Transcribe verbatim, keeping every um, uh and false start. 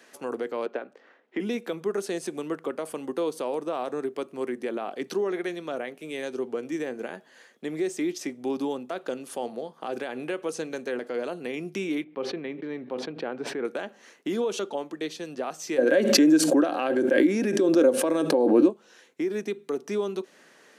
ನೋಡಬೇಕಾಗುತ್ತೆ. ಇಲ್ಲಿ ಕಂಪ್ಯೂಟರ್ ಸೈನ್ಸಿಗೆ ಬಂದ್ಬಿಟ್ಟು cut off ಅಂದ್ಬಿಟ್ಟು ಸಾವಿರದ ಆರುನೂರ ಇಪ್ಪತ್ತ್ಮೂರು ಇದೆಯಲ್ಲ, ಇದ್ರ ಒಳಗಡೆ ನಿಮ್ಮ ರ್ಯಾಂಕಿಂಗ್ ಏನಾದರೂ ಬಂದಿದೆ ಅಂದರೆ ನಿಮಗೆ ಸೀಟ್ ಸಿಗ್ಬೋದು ಅಂತ ಕನ್ಫರ್ಮು. ಆದರೆ ಹಂಡ್ರೆಡ್ ಪರ್ಸೆಂಟ್ ಅಂತ ಹೇಳೋಕ್ಕಾಗಲ್ಲ, ninety eight percent ninety nine percent chances ಇರುತ್ತೆ. ಈ ವರ್ಷ ಕಾಂಪಿಟೇಷನ್ ಜಾಸ್ತಿ ಆದರೆ ಚೇಂಜಸ್ ಕೂಡ ಆಗುತ್ತೆ. ಈ ರೀತಿ ಒಂದು ರೆಫರ್ನ ತೊಗೋಬೋದು. ಈ ರೀತಿ ಪ್ರತಿಯೊಂದು